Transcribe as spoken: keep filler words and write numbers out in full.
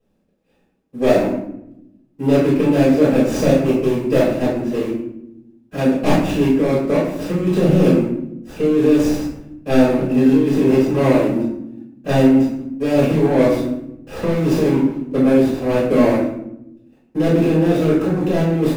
Well, Nebuchadnezzar had certainly been deaf, hadn't he? And actually God got through to him through this um, losing his mind. And there he was, praising the Most High God. Nebuchadnezzar, according to Daniel's